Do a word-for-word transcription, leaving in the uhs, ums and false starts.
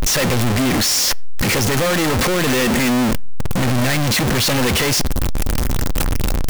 type of abuse, because they've already reported it in ninety-two percent of the cases.